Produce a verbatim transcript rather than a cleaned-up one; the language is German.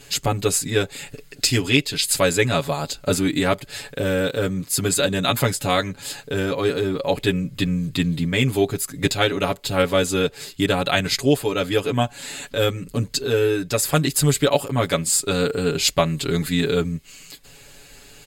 spannend, dass ihr theoretisch zwei Sänger wart. Also ihr habt äh, ähm, zumindest in den Anfangstagen äh, auch den, den, den, die Main Vocals geteilt oder habt teilweise, jeder hat eine Strophe oder wie auch immer. Ähm, und äh, das fand ich zum Beispiel auch immer ganz äh, spannend irgendwie. Ähm,